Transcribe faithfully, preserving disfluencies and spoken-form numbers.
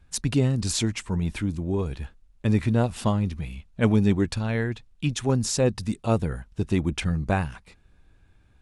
began to search for me through the wood, and they could not find me, and when they were tired, each one said to the other that they would turn back.